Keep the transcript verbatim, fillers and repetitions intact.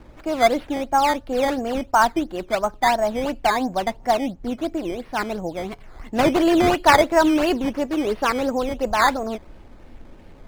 के वरिष्ठ नेता और केरल में पार्टी के प्रवक्ता रहे टॉम वडक्कर बीजेपी में शामिल हो गए हैं। नई दिल्ली में एक कार्यक्रम में बीजेपी में शामिल होने के बाद उन्होंने